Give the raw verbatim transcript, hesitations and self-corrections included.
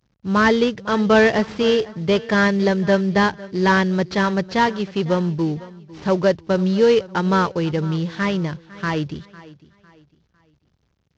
ꯃꯥꯂꯤꯛ ꯑꯝꯕꯔ ꯑꯁꯤ ꯗꯦꯛꯀꯥꯟ ꯂꯝꯗꯝꯗ ꯂꯥꯟ ꯃꯆꯥ ꯃꯆꯥꯒꯤ ꯐꯤꯚꯝꯕꯨ ꯁꯧꯒꯠꯄ ꯃꯤꯑꯣꯏ ꯑꯃ ꯑꯣꯏꯔꯝꯃꯤ ꯍꯥꯏꯅ ꯍꯥꯏꯔꯤ꯫